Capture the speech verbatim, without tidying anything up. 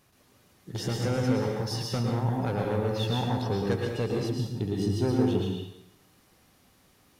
Il s'intéresse alors principalement à la relation entre le capitalisme et les idéologies.